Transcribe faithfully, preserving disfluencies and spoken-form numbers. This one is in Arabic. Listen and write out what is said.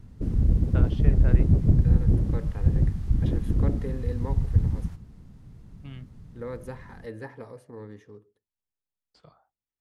تغشيت عليه. انا افتكرت على فكرة، عشان افتكرت ال- الموقف اللي حصل، مم. اللي هو اتزحلق اتزحلق اصلا وهو بيشوط. صح.